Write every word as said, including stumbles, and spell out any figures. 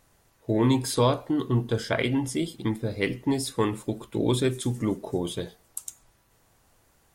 Honigsorten unterscheiden sich im Verhältnis von Fructose zu Glucose.